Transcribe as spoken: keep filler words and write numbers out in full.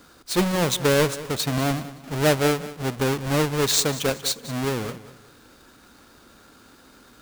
Seymour's birth put him on a level with the noblest subjects in Europe.